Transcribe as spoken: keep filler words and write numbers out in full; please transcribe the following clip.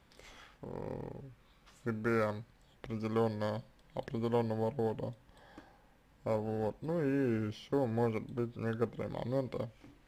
Сибиан определенно, определенного рода. А вот, ну и еще может быть некоторые моменты